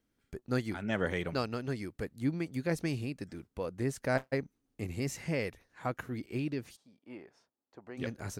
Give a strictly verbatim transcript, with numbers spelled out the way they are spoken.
But not you. I never hate him. No, no, no, you. But you may, you guys may hate the dude, but this guy in his head, how creative he is to bring yep. in as